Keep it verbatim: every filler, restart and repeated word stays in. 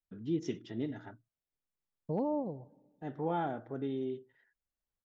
ยี่สิบชนิดนะครับโอ้ใช่เพราะว่าพอดี